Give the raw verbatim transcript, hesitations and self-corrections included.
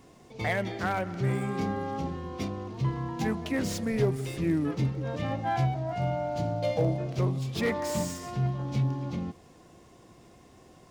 and I mean to kiss me a few. Oh, those chicks